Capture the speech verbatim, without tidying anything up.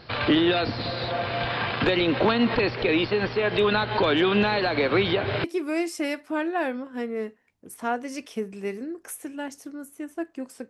Los delincuentes que dicen ser de una columna de la guerrilla. Peki böyle şey yaparlar mı? Hani sadece kedilerin kısırlaştırılması yasak, yoksa